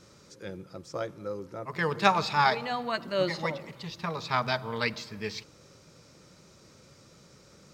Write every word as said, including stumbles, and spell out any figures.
And I'm citing those. Not okay, well, tell us how. We know what those. Okay, wait, just tell us how that relates to this.